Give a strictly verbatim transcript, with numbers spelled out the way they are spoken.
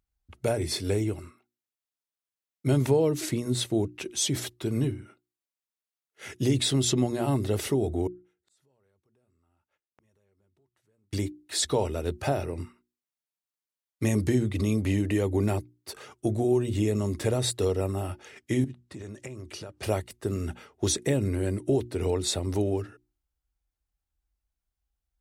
ett bergslejon. Men var finns vårt syfte nu? Liksom så många andra frågor svarar jag på denna medan jag med bortvänd blick skalade päron. Med en bugning bjuder jag godnatt och går genom terrassdörrarna ut till den enkla prakten hos ännu en återhållsam vår.